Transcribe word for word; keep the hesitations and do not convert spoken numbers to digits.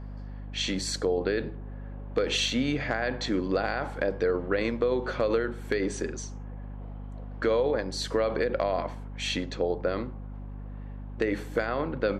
she scolded, but she had to laugh at their rainbow-colored faces. "Go and scrub it off," she told them. They found the